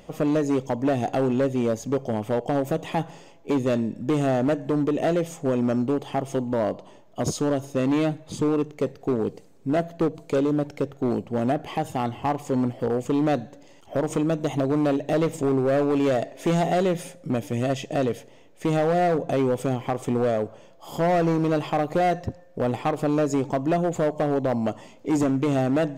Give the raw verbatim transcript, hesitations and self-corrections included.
فالذي قبلها أو الذي يسبقها فوقه فتحة، إذا بها مد بالألف والممدود حرف الضاد. الصورة الثانية صورة كتكوت، نكتب كلمة كتكوت ونبحث عن حرف من حروف المد. حروف المد احنا قلنا الألف والواو والياء، فيها ألف ما فيهاش ألف، فيها واو أيوة فيها حرف الواو، خالي من الحركات والحرف الذي قبله فوقه ضمة، إذا بها مد